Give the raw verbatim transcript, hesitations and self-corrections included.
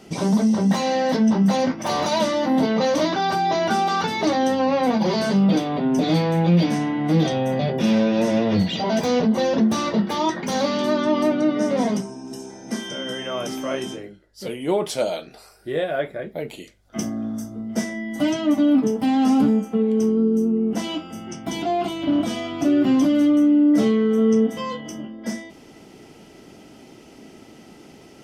Very nice phrasing. So your turn. Yeah, okay. Thank you.